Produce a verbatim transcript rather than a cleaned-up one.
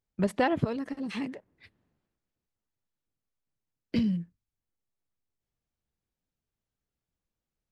بس تعرف اقولك على حاجة.